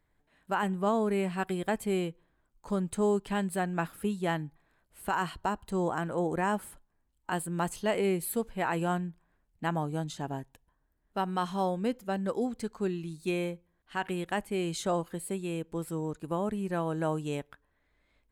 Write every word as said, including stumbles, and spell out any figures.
و انوار حقیقت کنتو کنزا مخفیا فاحببت ان اعرف از مطلع صبح عیان نمایان شود و محامد و نعوت کلیه حقیقت شاخصه بزرگواری را لایق